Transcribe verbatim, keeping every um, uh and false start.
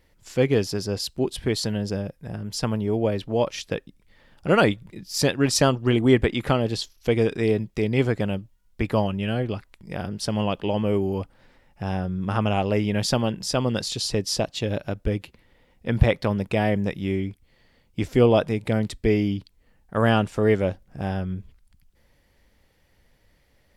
figures as a sports person, as a um, someone you always watch, that I don't know, it really sounds really weird, but you kind of just figure that they're they're never gonna be gone, you know, like um, someone like Lomu or um, Muhammad Ali, you know, someone someone that's just had such a, a big impact on the game that you you feel like they're going to be around forever. Um,